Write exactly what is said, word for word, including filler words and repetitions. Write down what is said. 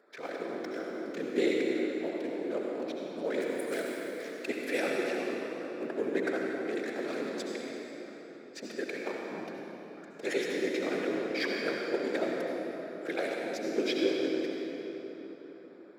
Entscheidung den Weg auf den unerforschten neuen, gefährlicher und unbekannten Weg alleine zu gehen. Sind wir gewappnet? Die richtige Kleidung, Schuhe, Proviant, vielleicht ein Übelstürmen.